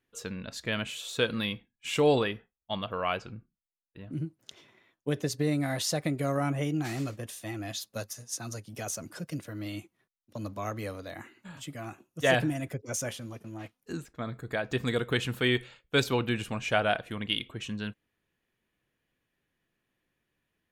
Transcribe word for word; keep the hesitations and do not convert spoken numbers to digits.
and a skirmish certainly, surely on the horizon. Yeah. Mm-hmm. With this being our second go around, Hayden, I am a bit famished, but it sounds like you got some cooking for me on the Barbie over there. What you got? What's yeah. the Command and Cookout section looking like? It's the Command and Cookout. Definitely got a question for you. First of all, I do just want to shout out if you want to get your questions in.